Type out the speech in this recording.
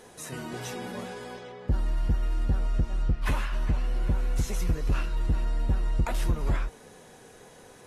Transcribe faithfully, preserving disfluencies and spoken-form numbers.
Say what you want. Ha! sixty minute block. I just wanna rock.